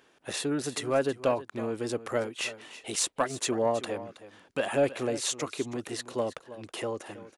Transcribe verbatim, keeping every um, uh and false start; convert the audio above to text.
As soon as the two-headed dog knew of his approach, he sprang toward him, but Hercules struck him with his club and killed him.